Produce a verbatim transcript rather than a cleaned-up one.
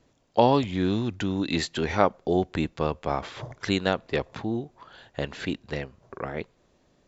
All you do is to help old people bath, clean up their poo, and feed them, right?